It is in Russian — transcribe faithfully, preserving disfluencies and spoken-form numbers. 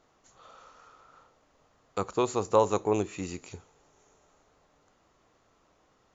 а кто создал законы физики